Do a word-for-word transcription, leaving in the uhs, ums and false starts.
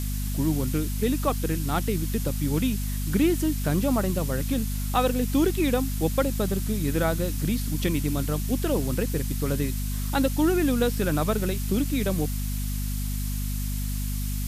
குழு ஒன்று ஹெலிகாப்டரில் நாட்டை விட்டு தப்பி ஓடி கிரீஸில் தஞ்சம் அடைந்த வழக்கில் அவர்களை துருக்கியிடம் ஒப்படைப்பதற்கு எதிராக கிரீஸ் உச்சநீதிமன்றம் உத்தரவு ஒன்றை பிறப்பித்துள்ளது. அந்த குழுவில் உள்ள சில நபர்களை துருக்கியிடம்